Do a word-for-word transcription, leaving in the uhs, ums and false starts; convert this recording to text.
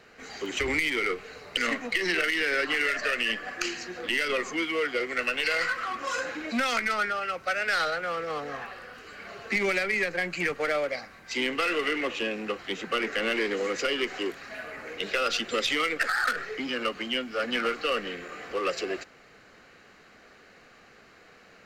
Porque sos un ídolo. Bueno, ¿qué es de la vida de Daniel Bertoni? ¿Ligado al fútbol de alguna manera? No, no, no, no, para nada, no, no, no. Vivo la vida tranquilo por ahora. Sin embargo, vemos en los principales canales de Buenos Aires que en cada situación piden la opinión de Daniel Bertoni por la selección.